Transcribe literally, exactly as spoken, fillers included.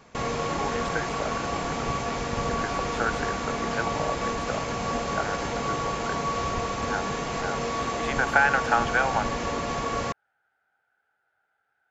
hoor je steeds vaker. Ik vind van de zevenenzeventig dat hij helemaal alleen staat. Ja, dat is natuurlijk wel oké. Ja, ja. Je ziet bij Feyenoord trouwens wel, maar